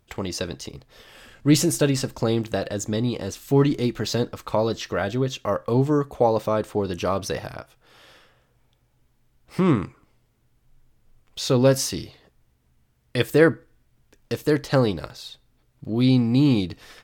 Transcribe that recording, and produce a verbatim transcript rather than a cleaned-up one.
twenty seventeen. Recent studies have claimed that as many as forty-eight percent of college graduates are overqualified for the jobs they have. Hmm. So let's see. If they're if they're telling us we need